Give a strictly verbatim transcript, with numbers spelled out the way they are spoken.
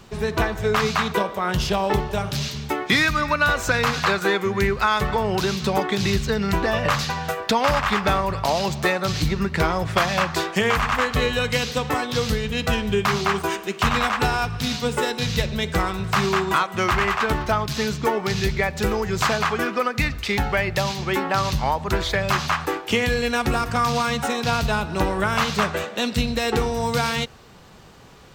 It's the time for we get up and shout. Hear me when I say, as everywhere I go, them talking this and that, talking about Allstate and even cow fat. Every day you get up and you read it in the news. The killing of black people said it get me confused. At the rate of how things going, you got to know yourself, or you're gonna get kicked right down, right down off of the shelf. Killing of black and white, say that that no right. Them think they do right.